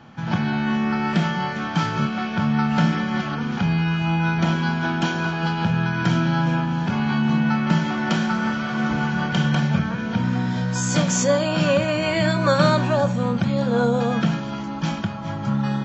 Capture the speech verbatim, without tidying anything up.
six a m under the pillow.